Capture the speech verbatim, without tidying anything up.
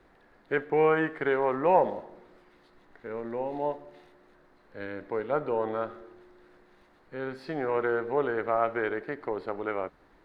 E poi creò l'uomo, creò l'uomo e poi la donna, e il Signore voleva avere che cosa? Voleva